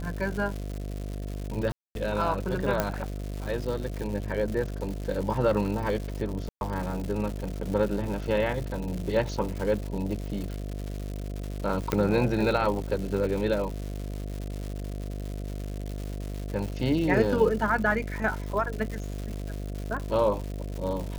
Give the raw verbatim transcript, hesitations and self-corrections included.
هكذا. ده انا اه على كنا بنعمل فكره كده. عايز اقول لك ان الحاجات ديت كنت بحضر منها حاجات كتير بصراحه. يعني عندنا كان في البلد اللي احنا فيها يعني كان بيحصل حاجات من دي كتير، فكنا اه بننزل حلو. نلعب وكانت بتبقى جميله قوي. كان في يعني انتوا انت عدى عليك ح- حوار النادي الصيفي ده، صح؟ اه اه